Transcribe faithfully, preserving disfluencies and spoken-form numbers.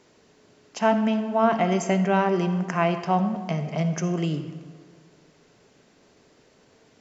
Chan Meng Wah Alexander, Lim Kay Tong and Andrew Lee